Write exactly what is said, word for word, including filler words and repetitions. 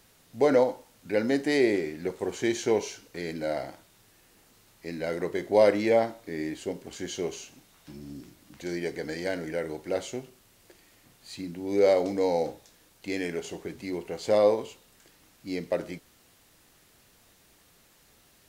Bueno, realmente los procesos en la, en la agropecuaria eh, son procesos, yo diría que a mediano y largo plazo. Sin duda uno tiene los objetivos trazados y en particular